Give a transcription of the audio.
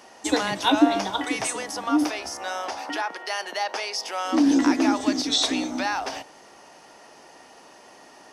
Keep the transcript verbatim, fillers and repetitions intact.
I'm trying not to. You into my face now. Drop it down to that bass drum. I got what you dream about.